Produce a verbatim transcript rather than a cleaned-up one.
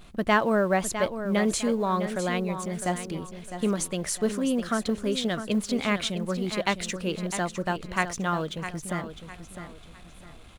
But that were a respite none too long for Lanyard's necessities. He must think swiftly in contemplation of instant action were he to extricate himself without the pack's knowledge and consent.